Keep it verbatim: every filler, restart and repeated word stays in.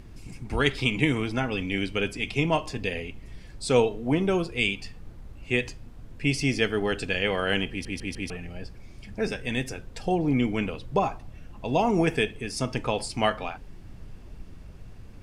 breaking news, not really news, but it's, it came out today. So Windows eight hit P Cs everywhere today, or any P C, P C anyways. There's a, and it's a totally new Windows. But along with it is something called Smart Glass.